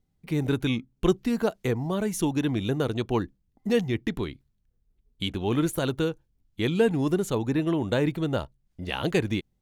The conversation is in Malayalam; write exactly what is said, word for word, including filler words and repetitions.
കേന്ദ്രത്തിൽ പ്രത്യേക എം.ആർ.ഐ. സൗകര്യം ഇല്ലെന്നറിഞ്ഞപ്പോൾ ഞാൻ ഞെട്ടിപ്പോയി. ഇതുപോലൊരു സ്ഥലത്ത് എല്ലാ നൂതന സൗകര്യങ്ങളും ഉണ്ടായിരിക്കുമെന്നാ ഞാൻ കരുതിയെ.